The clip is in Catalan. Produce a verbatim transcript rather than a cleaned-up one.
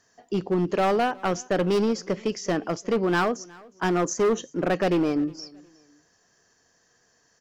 i controla els terminis que fixen els tribunals en els seus requeriments.